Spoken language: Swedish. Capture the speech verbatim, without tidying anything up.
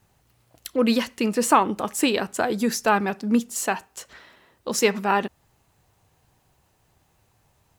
Och det är jätteintressant att se att så här, just det här med att mitt sätt att se på världen